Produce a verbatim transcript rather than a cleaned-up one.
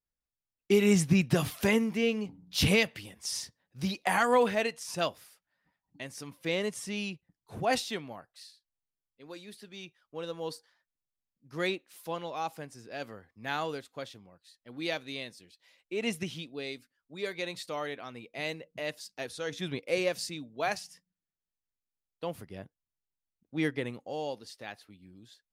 It is the defending champions, the Arrowhead itself, and some fantasy question marks in what used to be one of the most great funnel offenses ever. Now there's question marks, and we have the answers. It is the Heat Wave. We are getting started on the N F, sorry, excuse me, A F C West. Don't forget, we are getting all the stats we use